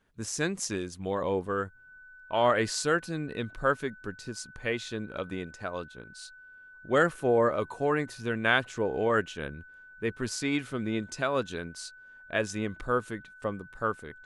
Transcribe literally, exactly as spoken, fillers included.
The senses, moreover, are a certain imperfect participation of the intelligence. Wherefore, according to their natural origin, they proceed from the intelligence as the imperfect from the perfect.